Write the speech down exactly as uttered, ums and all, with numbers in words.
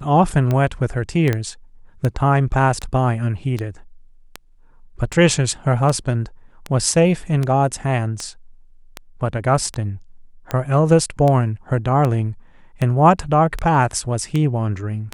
often wet with her tears, the time passed by unheeded. Patricius, her husband, was safe in God's hands. But Augustine, her eldest born, her darling, in what dark paths was he wandering?